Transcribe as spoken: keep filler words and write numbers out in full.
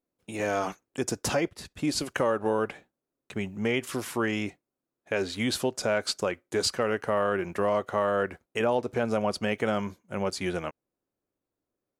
Yeah, it's a typed piece of cardboard, can be made for free, has useful text like discard a card and draw a card. It all depends on what's making them and what's using them.